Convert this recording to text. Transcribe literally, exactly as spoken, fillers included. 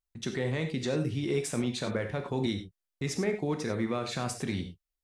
चुके हैं कि जल्द ही एक समीक्षा बैठक होगी। इसमें कोच रविवार शास्त्री